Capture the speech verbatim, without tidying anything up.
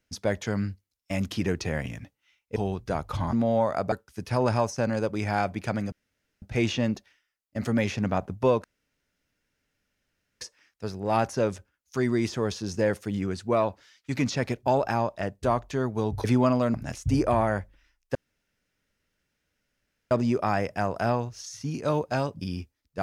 spectrum and ketotarian. dot com. More about the telehealth center that we have, becoming a patient, information about the book. There's lots of free resources there for you as well. You can check it all out at Doctor Will. If you want to learn, that's D R W I L L C O L E